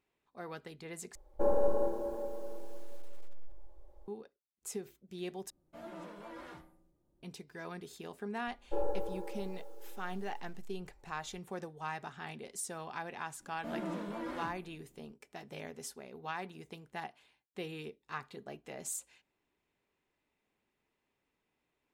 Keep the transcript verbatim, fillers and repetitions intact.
or what they did is ex- to be able to and to grow and to heal from that, if you can find that empathy and compassion for the why behind it. So I would ask God, like, why do you think that they are this way? Why do you think that they acted like this?